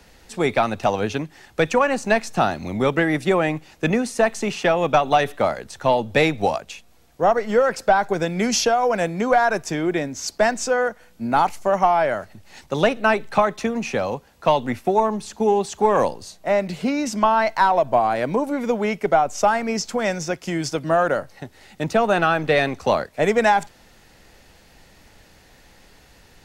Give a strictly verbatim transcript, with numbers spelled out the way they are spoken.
This week on the television, but join us next time when we'll be reviewing the new sexy show about lifeguards called Babe Watch. Robert Urick's back with a new show and a new attitude in Spencer, Not for Hire. The late-night cartoon show called Reform School Squirrels. And He's My Alibi, a movie of the week about Siamese twins accused of murder. Until then, I'm Dan Clark. And even after...